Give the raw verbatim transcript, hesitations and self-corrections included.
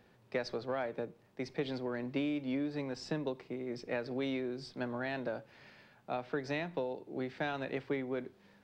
guess was right, that these pigeons were indeed using the symbol keys as we use memoranda. Uh, for example, we found that if we would